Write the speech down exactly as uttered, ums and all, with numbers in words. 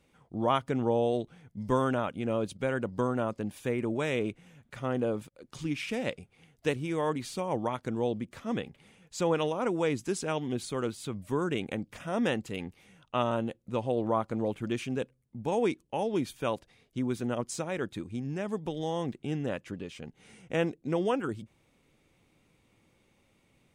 rock and roll, burnout, you know, it's better to burn out than fade away kind of cliche that he already saw rock and roll becoming. So in a lot of ways, this album is sort of subverting and commenting on the whole rock and roll tradition that Bowie always felt he was an outsider to. He never belonged in that tradition. And no wonder he